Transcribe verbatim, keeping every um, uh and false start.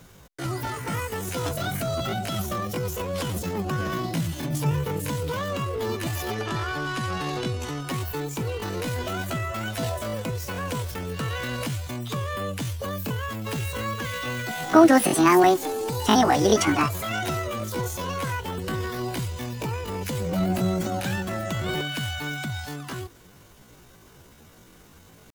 公主此行安危，全由我一力承担。